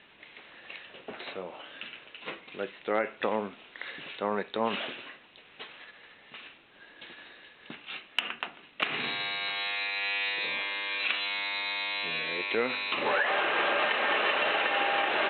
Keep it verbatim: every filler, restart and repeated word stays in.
So let's try to turn, turn it on. So, generator.